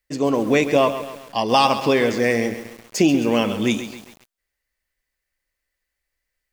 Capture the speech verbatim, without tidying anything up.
is going to wake up a lot of players and teams around the league.